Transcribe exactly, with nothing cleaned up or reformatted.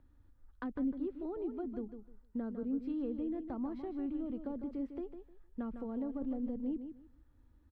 అతనికి ఫోన్ ఇవ్వద్దు. నా గురించి ఏదైనా తమాషా వీడియో రికార్డు చేస్తే నా ఫాలోవర్లందరినీ